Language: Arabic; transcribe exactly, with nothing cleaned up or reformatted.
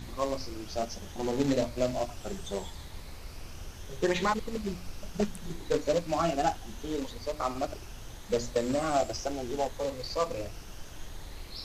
خلص المسلسل، مطلوبين الافلام اكتر بصراحه. انت مش معنى كل مسلسلات معينه، لا في مسلسلات عامه بستناها، بستنى نجيب ابطال من الصبر يعني.